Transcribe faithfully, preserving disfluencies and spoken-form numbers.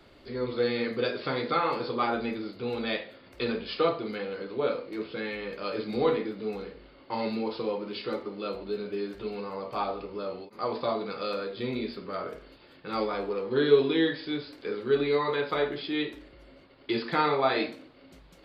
You know what I'm saying? But at the same time, it's a lot of niggas is doing that in a destructive manner as well. You know what I'm saying? Uh, it's more niggas doing it on more so of a destructive level than it is doing on a positive level. I was talking to uh, Genius about it, and I was like, with a real lyricist that's really on that type of shit, it's kind of like